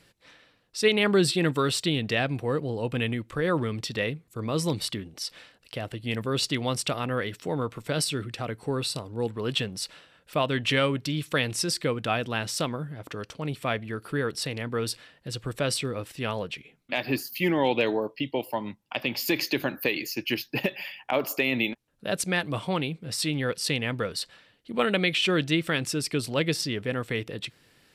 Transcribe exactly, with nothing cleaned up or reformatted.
Saint Ambrose University in Davenport will open a new prayer room today for Muslim students. The Catholic University wants to honor a former professor who taught a course on world religions. Father Joe DeFrancisco died last summer after a twenty-five year career at Saint Ambrose as a professor of theology. At his funeral, there were people from, I think, six different faiths. It's just outstanding. That's Matt Mahoney, a senior at Saint Ambrose. He wanted to make sure DeFrancisco's legacy of interfaith education